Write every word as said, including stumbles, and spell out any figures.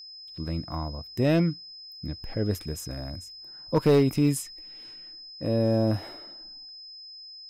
explain all of them in the previous lessons. Okay, it is uh,